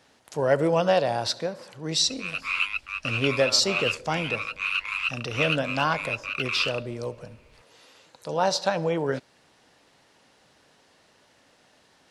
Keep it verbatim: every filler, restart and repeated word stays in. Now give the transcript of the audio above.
For everyone that asketh, receiveth, and he that seeketh, findeth, and to him that knocketh, it shall be opened. The last time we were in